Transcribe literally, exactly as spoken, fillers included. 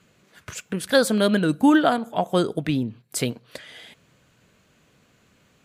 beskrevet som noget med noget guld og en rød rubin ting.